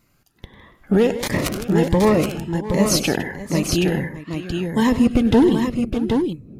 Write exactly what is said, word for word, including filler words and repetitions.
Rick, my boy, my boy, Esther, my dear, my dear, what have you been doing? What have you been doing?